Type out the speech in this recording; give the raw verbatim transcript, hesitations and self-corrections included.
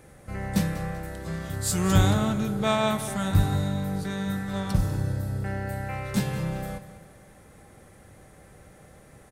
Surrounded by friends and love.